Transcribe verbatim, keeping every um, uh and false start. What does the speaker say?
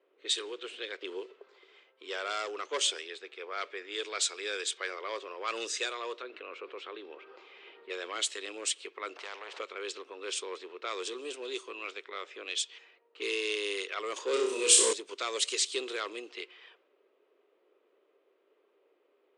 que si el voto es negativo, y hará una cosa, y es de que va a pedir la salida de España de la OTAN, o va a anunciar a la OTAN que nosotros salimos. Y además tenemos que plantearlo esto a través del Congreso de los Diputados. Él mismo dijo en unas declaraciones que a lo mejor el Congreso de los Diputados, que es quien realmente